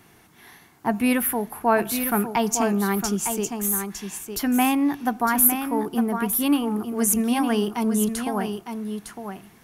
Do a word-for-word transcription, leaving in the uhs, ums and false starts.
A beautiful quote a beautiful from eighteen ninety-six. To men, the bicycle men, in the, the beginning was merely a new toy. A new toy.